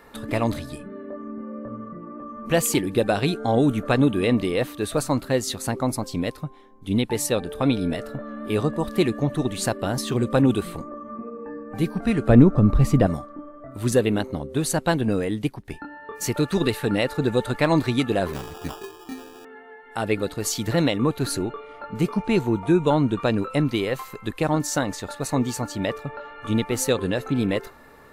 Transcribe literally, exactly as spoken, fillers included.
votre calendrier. Placez le gabarit en haut du panneau de M D F de soixante-treize sur cinquante centimètres d'une épaisseur de trois millimètres et reportez le contour du sapin sur le panneau de fond. Découpez le panneau comme précédemment. Vous avez maintenant deux sapins de Noël découpés. C'est au tour des fenêtres de votre calendrier de l'Avent. Avec votre scie Dremel Motosaw, découpez vos deux bandes de panneaux M D F de quarante-cinq sur soixante-dix centimètres d'une épaisseur de neuf millimètres